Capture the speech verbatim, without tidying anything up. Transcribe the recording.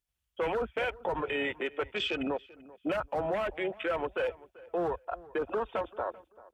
So we say come a, a petition no. Now on what doing clear say, oh, there's no substance.